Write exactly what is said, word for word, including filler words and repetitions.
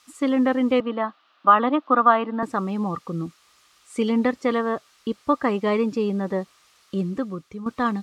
സിലിണ്ടറിൻ്റെ വില വളരെ കുറവായിരുന്ന സമയം ഓർക്കുന്നു. സിലിണ്ടർ ചെലവ് ഇപ്പോൾ കൈകാര്യം ചെയ്യുന്നത് എന്ത് ബുദ്ധിമുട്ടാണ്.